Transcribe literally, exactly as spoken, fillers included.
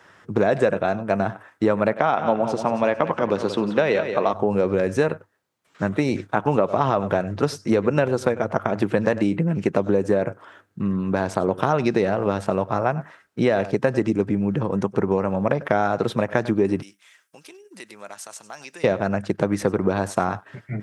belajar kan, karena ya mereka ngomong sesama mereka pakai bahasa Sunda ya, kalau aku nggak belajar nanti aku nggak paham kan. Terus ya benar sesuai kata Kak Juven tadi, dengan kita belajar hmm, bahasa lokal gitu ya, bahasa lokalan, ya kita jadi lebih mudah untuk berbaur sama mereka. Terus mereka juga jadi mungkin jadi merasa senang gitu ya, karena kita bisa berbahasa